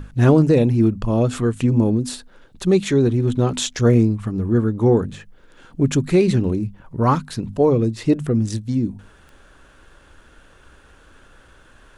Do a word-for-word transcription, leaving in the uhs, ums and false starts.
Now and then he would pause for a few moments to make sure that he was not straying from the river gorge, which occasionally rocks and foliage hid from his view.